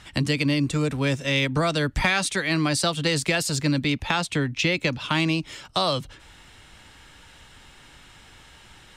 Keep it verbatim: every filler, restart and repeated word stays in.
and digging into it with a brother pastor and myself. Today's guest is going to be Pastor Jacob Heine of